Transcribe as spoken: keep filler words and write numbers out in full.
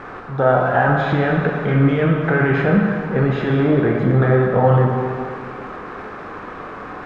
The ancient Indian tradition initially recognized only